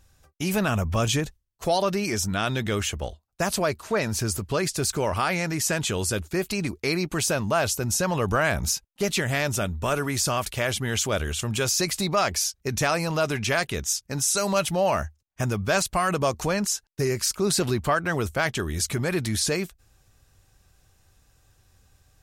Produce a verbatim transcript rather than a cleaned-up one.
Even on a budget, quality is non-negotiable. That's why Quince is the place to score high-end essentials at fifty to eighty percent less than similar brands. Get your hands on buttery soft cashmere sweaters from just sixty bucks, Italian leather jackets, and so much more. And the best part about Quince, they exclusively partner with factories committed to safe,